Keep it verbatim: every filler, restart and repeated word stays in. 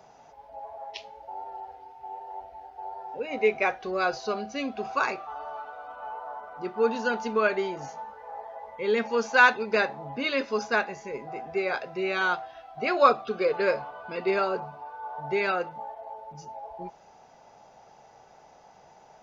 Oui, they got to have something to fight. They produce antibodies. And lymphocyte, we got B lymphocyte. They, they are, they are, they work together, but they are, they are.